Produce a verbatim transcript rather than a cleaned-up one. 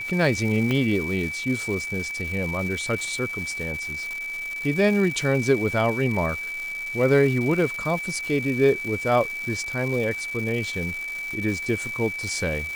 recognizing immediately its uselessness to him under such circumstances. He then returns it without remark. Whether he would have confiscated it without this timely explanation, it is difficult to say.